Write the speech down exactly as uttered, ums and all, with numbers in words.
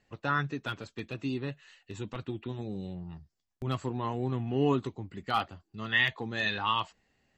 importante, tante aspettative e soprattutto un, una Formula uno molto complicata. Non è come la